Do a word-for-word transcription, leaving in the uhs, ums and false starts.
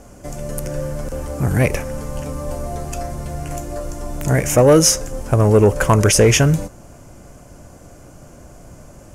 Alright. Alright, fellas. Having a little conversation.